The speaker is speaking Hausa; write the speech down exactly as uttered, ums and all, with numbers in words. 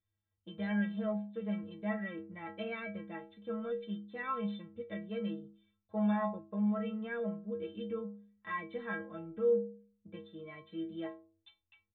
idan Hill Student Idanre na ɗaya daga cikin mafi kyawun shimfiɗar yanayi kuma babban wurin yawon buɗe ido a jihar Ondo da ke Najeriya.